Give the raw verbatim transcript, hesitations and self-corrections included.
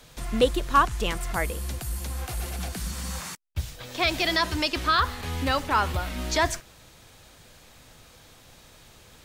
Make It Pop Dance Party. Can't get enough of Make It Pop? No problem. Just